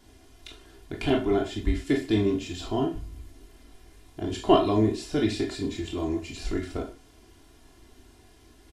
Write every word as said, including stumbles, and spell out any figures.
The cab will actually be fifteen inches high, and it's quite long. It's thirty-six inches long, which is three foot.